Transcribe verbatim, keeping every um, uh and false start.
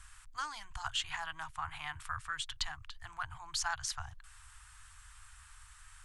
Lillian thought she had enough on hand for a first attempt and went home satisfied.